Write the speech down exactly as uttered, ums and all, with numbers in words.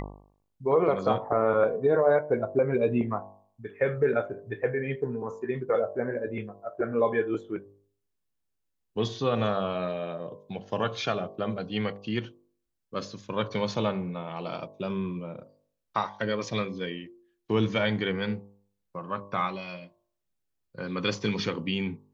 بقول لك صح، بالظبط. آه، ايه رأيك في الافلام القديمة؟ بتحب الأف... بتحب مين في الممثلين بتوع الافلام القديمة، افلام الابيض واسود؟ بص انا ما اتفرجتش على افلام قديمه كتير، بس اتفرجت مثلا على افلام حاجه مثلا زي اتناشر انجري مان. اتفرجت على مدرسه المشاغبين.